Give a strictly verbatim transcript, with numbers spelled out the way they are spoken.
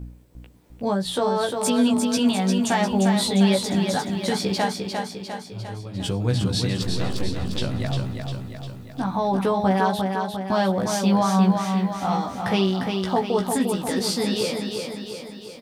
我说今今年在乎事业成长，就写下写下写下写下。你说为什么事业成长很重要？然后我就回答说，因为我希望呃可以透过自己的事业。